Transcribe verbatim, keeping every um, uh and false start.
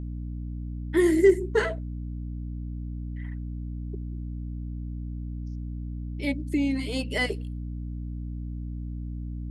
एक सीन एक